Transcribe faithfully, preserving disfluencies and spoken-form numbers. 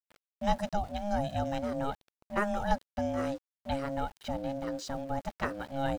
là cái tụ những người yêu mến Hà Nội đang nỗ lực từng ngày để Hà Nội trở nên đáng sống với tất cả mọi người.